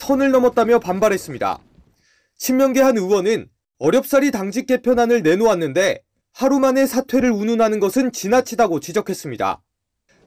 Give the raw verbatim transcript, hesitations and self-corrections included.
선을 넘었다며 반발했습니다. 친명계 한 의원은 어렵사리 당직 개편안을 내놓았는데 하루 만에 사퇴를 운운하는 것은 지나치다고 지적했습니다.